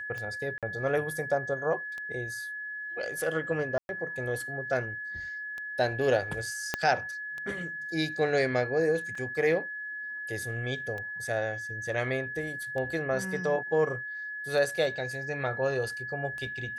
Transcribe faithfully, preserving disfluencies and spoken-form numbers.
personas que de pronto no les gusten tanto el rock, es, es recomendable porque no es como tan, tan dura, no es hard. Y con lo de Mago de Oz, pues yo creo que es un mito, o sea, sinceramente, y supongo que es más que todo Mm, por, tú sabes que hay canciones de Mago de Oz que como que critican